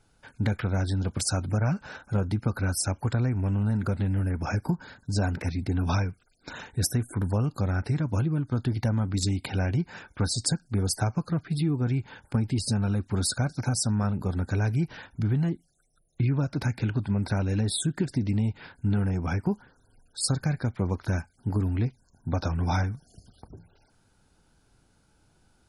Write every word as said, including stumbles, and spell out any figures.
Doctor Rajendra Prasad Baral र दीपक राज सापकोटालाई मनोनयन गर्ने निर्णय भएको जानकारी दिनुभयो। यस्तै फुटबल, कराते र भलिबल प्रतियोगितामा विजयी खेलाड़ी, प्रशिक्षक, व्यवस्थापक र फिजियो गरी पैंतीस जनालाई पुरस्कार तथा सम्मान गर्नका लागि विभिन्न युवा तथा खेलकुद मन्त्रालयलाई स्वीकृति दिने निर्णय भएको सरकारका प्रवक्ता गुरूङले बताउनुभयो।